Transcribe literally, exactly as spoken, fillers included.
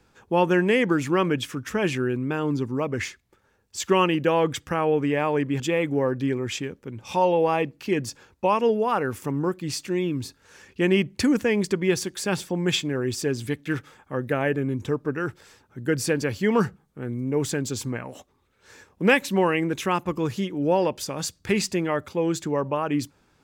while their neighbors rummage for treasure in mounds of rubbish. Scrawny dogs prowl the alley behind a Jaguar dealership, and hollow-eyed kids bottle water from murky streams. You need two things to be a successful missionary, says Victor, our guide and interpreter: a good sense of humor and no sense of smell. Well, next morning, the tropical heat wallops us, pasting our clothes to our bodies.